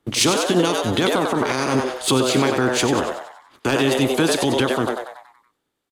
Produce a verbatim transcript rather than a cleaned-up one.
just enough different from Adam so that she might bear children. That is the physical difference